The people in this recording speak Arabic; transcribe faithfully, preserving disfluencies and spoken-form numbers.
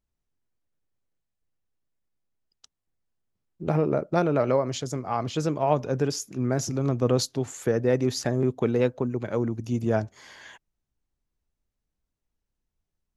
لا لا لا لا لا لا لا، مش لازم آه، مش لازم اقعد ادرس الماس اللي انا درسته في اعدادي والثانوي والكليه كله من اول وجديد يعني.